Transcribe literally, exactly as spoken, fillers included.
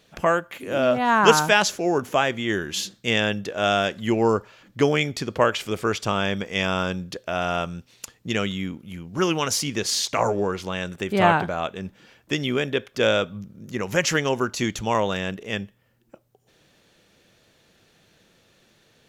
park. Uh, yeah. Let's fast forward five years, and uh, you're going to the parks for the first time, and um, you know you you really want to see this Star Wars land that they've yeah. talked about, and then you end up uh, you know venturing over to Tomorrowland, and